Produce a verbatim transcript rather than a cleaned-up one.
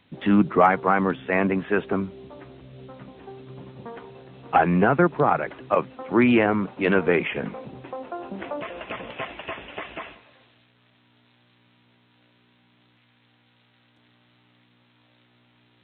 two dry primer sanding system. Another product of three M innovation.